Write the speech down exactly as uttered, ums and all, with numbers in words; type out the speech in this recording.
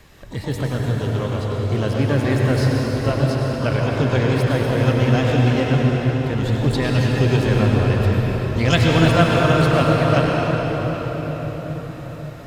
Es esta canción de drogas y las vidas de estas imputadas la recoge el periodista y historiador Miguel Ángel Villena, que nos escucha ya en los estudios de Radio Valencia. Miguel Ángel, buenas tardes, buenas tardes, ¿qué tal?